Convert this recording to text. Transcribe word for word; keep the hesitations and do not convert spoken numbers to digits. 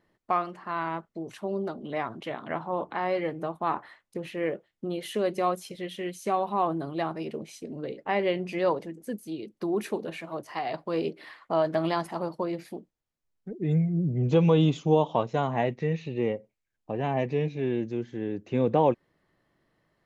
帮他补充能量这样。然后 I 人的话，就是你社交其实是消耗能量的一种行为。I 人只有就自己独处的时候才会呃能量才会恢复。嗯，你这么一说，好像还真是这，好像还真是就是挺有道理。